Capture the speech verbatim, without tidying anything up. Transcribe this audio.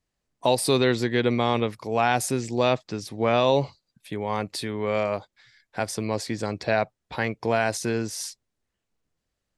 Also, there's a good amount of glasses left as well. If you want to uh, have some muskies on tap, pint glasses.